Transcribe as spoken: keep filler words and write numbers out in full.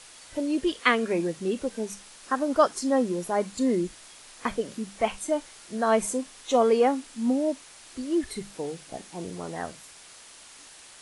Can you be angry with me because, having got to know you as I do, I think you better, nicer, jollier, more beautiful than anyone else?